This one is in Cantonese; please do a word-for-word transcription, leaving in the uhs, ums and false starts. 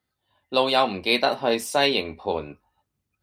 老友唔記得去西營盤